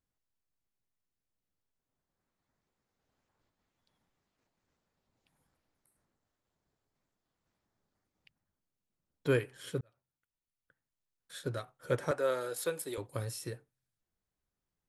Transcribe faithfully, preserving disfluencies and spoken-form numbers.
对，是的，是的，和他的孙子有关系。